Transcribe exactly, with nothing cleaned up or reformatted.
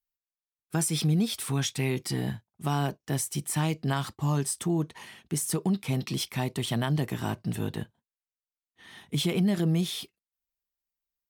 Was ich mir nicht vorstellte, war, dass die Zeit nach Pauls Tod bis zur Unkenntlichkeit durcheinander geraten würde. Ich erinnere mich,